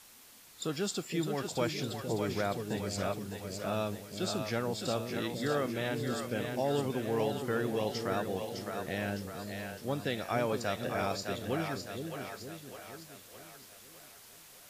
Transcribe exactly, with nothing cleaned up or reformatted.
So just a few more questions before we wrap things up. Um, just some general stuff. You're a man who's been all over the world, very well traveled, and one thing I always have to ask is, what is your